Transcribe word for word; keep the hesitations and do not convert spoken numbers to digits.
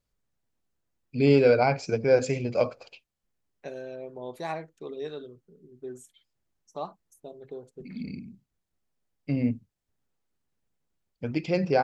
ليه؟ ده بالعكس، ده كده سهلت اكتر. آه ما هو في حاجات قليلة اللي بالبذر. صح؟ استنى كده افتكر. امم اديك هنت